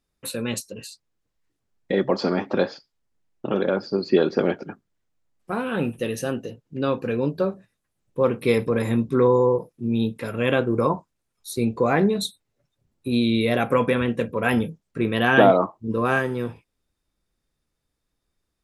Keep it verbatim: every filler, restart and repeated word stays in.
semestres. Eh, por semestres. En realidad, eso sí, el semestre. Ah, interesante. No, pregunto porque, por ejemplo, mi carrera duró cinco años y era propiamente por año. Primer año, Claro. segundo año.